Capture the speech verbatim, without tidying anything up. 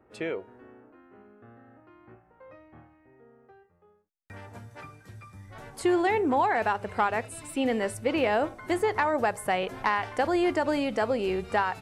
two. To learn more about the products seen in this video, visit our website at w w w dot